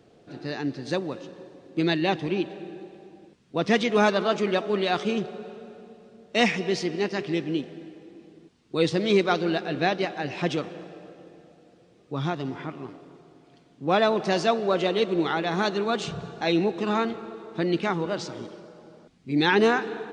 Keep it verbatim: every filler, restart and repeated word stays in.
أن تتزوج بمن لا تريد. وتجد هذا الرجل يقول لأخيه احبس ابنتك لابني، ويسميه بعض البادية الحجر، وهذا محرم. ولو تزوج الابن على هذا الوجه أي مكرها فالنكاح غير صحيح، بمعنى